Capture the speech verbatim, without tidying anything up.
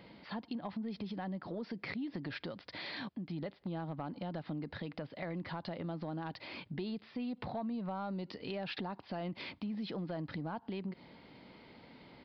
Es hat ihn offensichtlich in eine große Krise gestürzt. Und die letzten Jahre waren eher davon geprägt, dass Aaron Carter immer so eine Art B C-Promi war mit eher Schlagzeilen, die sich um sein Privatleben